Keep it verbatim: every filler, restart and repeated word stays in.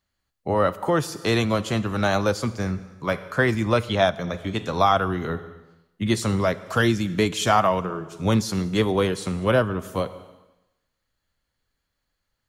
Or of course it ain't gonna change overnight unless something like crazy lucky happen, like you hit the lottery or you get some like crazy big shout out or win some giveaway or some whatever the fuck.